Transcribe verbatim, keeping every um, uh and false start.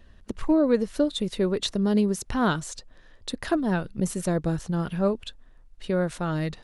The poor were the filter through which the money was passed, to come out, Missus Arbuthnot hoped, purified.